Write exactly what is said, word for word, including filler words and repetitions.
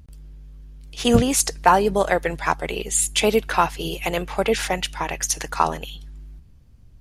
He leased valuable urban properties, traded coffee, and imported French products to the colony.